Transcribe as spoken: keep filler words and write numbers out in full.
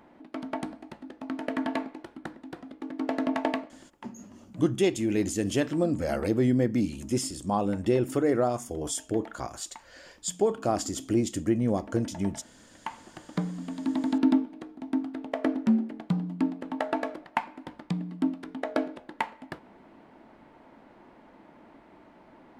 Good day to you, ladies and gentlemen, wherever you may be. This is Marlon Dale Ferreira for Sportcast. Sportcast is pleased to bring you our continued